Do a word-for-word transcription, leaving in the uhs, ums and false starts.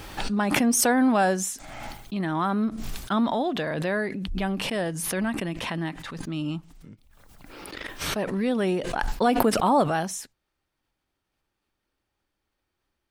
My concern was, you know, I'm I'm older. They're young kids. They're not going to connect with me. But really, like with all of us,